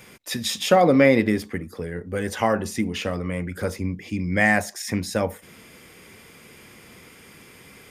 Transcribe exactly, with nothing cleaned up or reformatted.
To Charlemagne, it is pretty clear, but it's hard to see with Charlemagne because he he masks himself